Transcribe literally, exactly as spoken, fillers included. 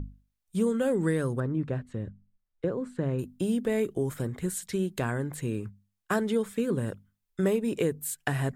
You'll know real when you get it. It'll say eBay Authenticity Guarantee, and you'll feel it. Maybe it's a head